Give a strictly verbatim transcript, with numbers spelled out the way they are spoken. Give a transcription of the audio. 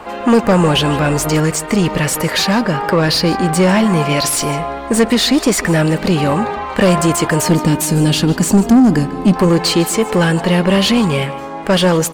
Мы поможем вам сделать три простых шага к вашей идеальной версии. Запишитесь к нам на прием, пройдите консультацию нашего косметолога и получите план преображения. Пожалуйста,